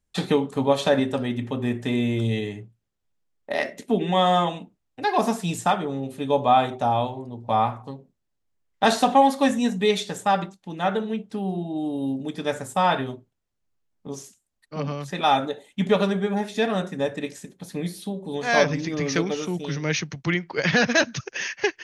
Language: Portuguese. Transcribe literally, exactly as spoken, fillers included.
Acho que eu, que eu gostaria também de poder ter. É tipo uma, um negócio assim, sabe? Um frigobar e tal no quarto. Acho que só para umas coisinhas bestas, sabe? Tipo, nada muito muito necessário. Os- Tipo, Aham. sei lá, né? E o pior é que eu não bebo refrigerante, né? Teria que ser, tipo assim, uns sucos, uns É, tem, que- tem, tem que todinhos, ser alguma uns coisa sucos, assim. mas, tipo, por enquanto.